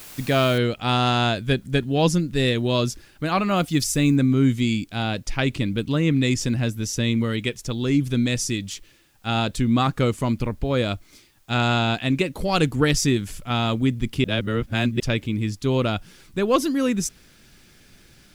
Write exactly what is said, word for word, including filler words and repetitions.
ago uh, that that wasn't there was, I mean, I don't know if you've seen the movie uh, Taken, but Liam Neeson has the scene where he gets to leave the message uh, to Mako from Tropoja uh, and get quite aggressive uh, with the kid and taking his daughter. There wasn't really this